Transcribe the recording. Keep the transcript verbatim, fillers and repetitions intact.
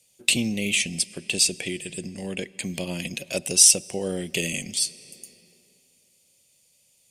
Thirteen nations participated in Nordic combined at the Sapporo Games.